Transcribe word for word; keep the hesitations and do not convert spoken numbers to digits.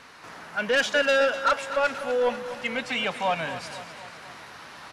An der Stelle Abspann, wo die Mitte hier vorne ist.